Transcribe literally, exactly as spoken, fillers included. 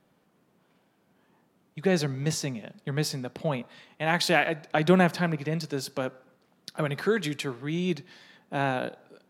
You guys are missing it. You're missing the point. And actually, I, I don't have time to get into this, but I would encourage you to read uh,